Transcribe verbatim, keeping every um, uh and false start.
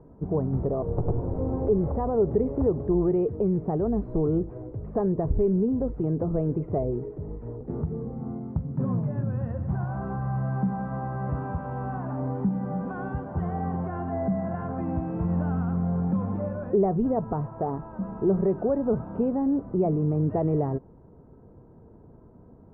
Encuentro. El sábado trece de octubre en Salón Azul, Santa Fe mil doscientos veintiséis. La vida pasa, los recuerdos quedan y alimentan el alma.